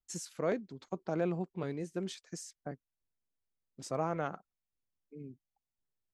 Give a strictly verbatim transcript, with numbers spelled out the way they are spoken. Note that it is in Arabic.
بطاطس فرايد وتحط عليها الهوت مايونيز ده، مش هتحس بحاجه. بصراحه انا. مم.